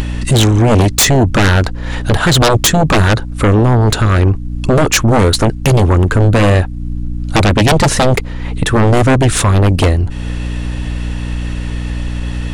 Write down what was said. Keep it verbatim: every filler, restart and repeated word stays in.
is really too bad, and has been too bad for a long time, much worse than anyone can bear, and I begin to think it will never be fine again.